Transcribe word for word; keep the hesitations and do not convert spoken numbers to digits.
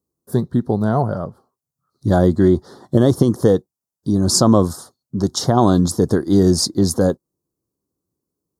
I think people now have. Yeah, I agree. And I think that, you know, some of the challenge that there is, is that